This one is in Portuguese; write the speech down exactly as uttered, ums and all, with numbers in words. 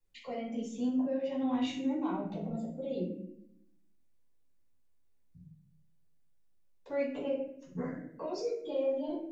De quarenta e cinco eu já não acho normal, pra começar por aí. Porque, com certeza,